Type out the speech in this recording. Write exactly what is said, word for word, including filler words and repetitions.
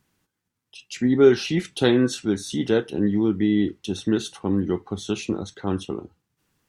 The tribal chieftains will see that and you will be dismissed from your position as councillor.